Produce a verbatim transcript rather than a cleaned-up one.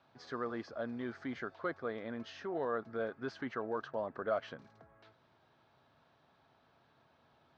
It's to release a new feature quickly and ensure that this feature works well in production.